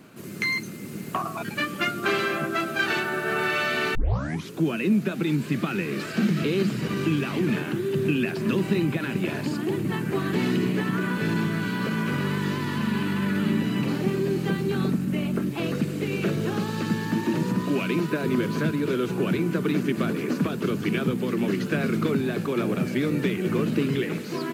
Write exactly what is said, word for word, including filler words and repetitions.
cuarenta principales. Es la una, las doce en Canarias. cuarenta aniversario de los cuarenta principales, patrocinado por Movistar con la colaboración de El Corte Inglés.